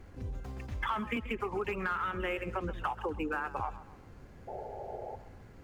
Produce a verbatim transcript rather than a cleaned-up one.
Transitievergoeding naar aanleiding van de strafsel die we hebben af.